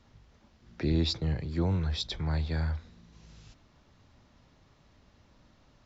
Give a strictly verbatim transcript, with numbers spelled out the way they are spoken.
песня юность моя